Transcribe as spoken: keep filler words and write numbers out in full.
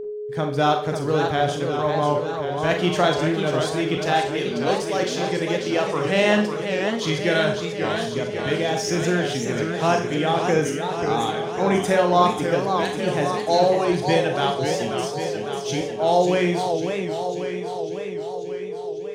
comes out, cuts comes a really out, passionate promo. Passionate. Becky tries to do another sneak attack. It looks like she's going to get the upper hand. She's going to, she's got the big ass scissors. She's going to cut Bianca's uh, ponytail off because Becky has always been about the seats. She always, always, always, always.